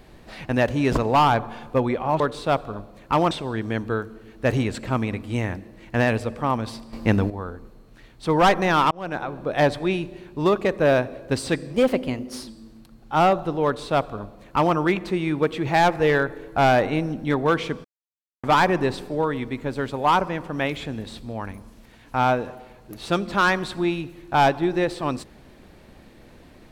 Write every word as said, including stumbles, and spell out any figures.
and that he is alive, but we also at supper, I want to remember that he is coming again, and that is a promise in the Word. So right now, I want to, as we look at the, the significance of the Lord's Supper, I want to read to you what you have there uh, in your worship. I provided this for you because there's a lot of information this morning. Uh, sometimes we uh, do this on